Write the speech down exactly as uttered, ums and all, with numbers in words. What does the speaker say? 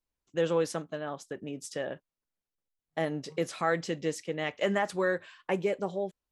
there's always something else that needs to, and it's hard to disconnect. And that's where I get the whole